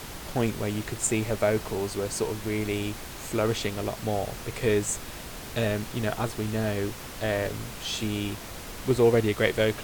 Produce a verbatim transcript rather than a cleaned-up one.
point where you could see her vocals were sort of really flourishing a lot more, because um, you know, as we know, um, she was already a great vocalist